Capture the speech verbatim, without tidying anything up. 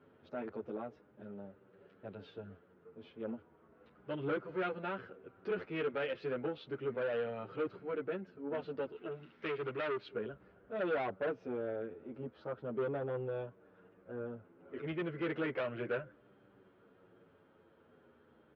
is eigenlijk al te laat. En uh, ja, dat is, uh, dat is jammer. Dan het leuke voor jou vandaag, terugkeren bij F C Den Bosch, de club waar jij uh, groot geworden bent. Hoe was het dat om tegen de Blauwe te spelen? Uh, ja, apart. Uh, ik liep straks naar binnen en dan... Uh, uh... Ik ging niet in de verkeerde kleedkamer zitten, hè?